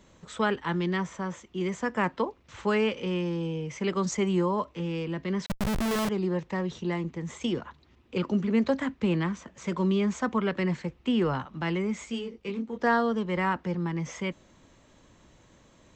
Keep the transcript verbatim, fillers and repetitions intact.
sexual, amenazas y desacato, fue, eh, se le concedió eh, la pena sustitutiva de libertad vigilada intensiva. El cumplimiento de estas penas se comienza por la pena efectiva, vale decir, el imputado deberá permanecer